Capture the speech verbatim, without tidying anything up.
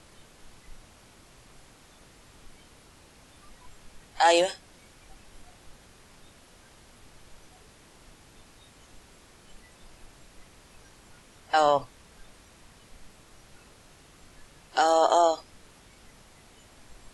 ايوه اه اه اه